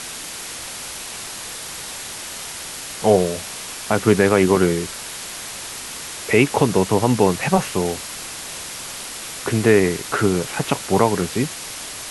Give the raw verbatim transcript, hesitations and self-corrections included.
어. 아, 그 내가 이거를 베이컨 넣어서 한번 해봤어. 근데 그 살짝 뭐라 그러지?